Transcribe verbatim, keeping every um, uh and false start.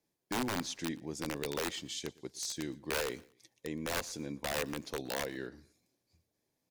Newman Street was in a relationship with Sue Gray, a Nelson environmental lawyer.